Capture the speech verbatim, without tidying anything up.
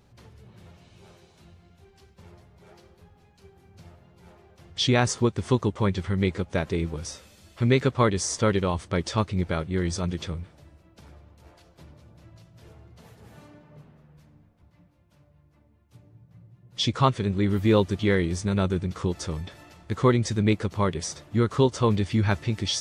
She asked what the focal point of her makeup that day was. Her makeup artist started off by talking about Yuri's undertone. She confidently revealed that Yuri is none other than cool-toned. According to the makeup artist, you're cool-toned if you have pinkish